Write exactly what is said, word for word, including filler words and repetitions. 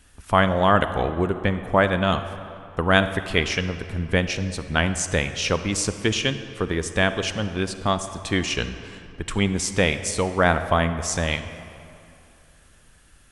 A final article would have been quite enough. The ratification of the conventions of nine states shall be sufficient for the establishment of this Constitution between the states so ratifying the same.